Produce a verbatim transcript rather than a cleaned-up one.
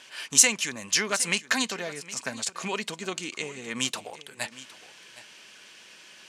にせんきゅうねんじゅうがつみっかに取り上げて使いました曇り時々、えー、ミートボールというね